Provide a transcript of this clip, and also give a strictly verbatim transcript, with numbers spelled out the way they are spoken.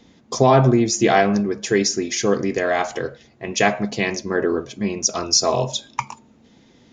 Claude leaves the island with Tracely shortly thereafter, and Jack McCann's murder remains unsolved.